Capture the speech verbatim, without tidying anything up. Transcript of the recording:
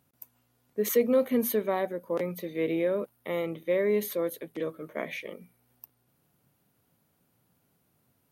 The signal can survive recording to video and various sorts of digital compression.